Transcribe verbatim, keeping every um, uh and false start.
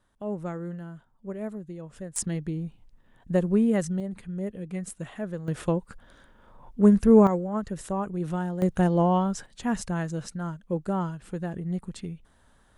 O Varuna, whatever the offense may be, that we as men commit against the heavenly folk, when through our want of thought we violate thy laws, chastise us not, O God, for that iniquity.